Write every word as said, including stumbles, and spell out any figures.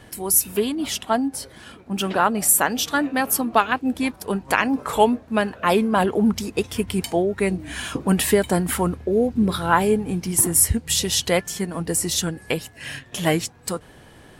wo es wenig Strand und schon gar nicht Sandstrand mehr zum Baden gibt. Und dann kommt man einmal um die Ecke gebogen und fährt dann von oben rein in dieses hübsche Städtchen. Und das ist schon echt gleich total